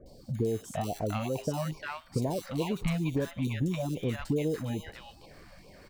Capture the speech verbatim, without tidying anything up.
this uh, Isaiah sound. So now every time you get the D M in Twitter and